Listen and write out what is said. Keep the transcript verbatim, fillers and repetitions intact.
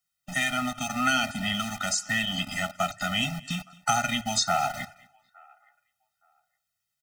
erano tornati nei loro castelli e appartamenti a riposare.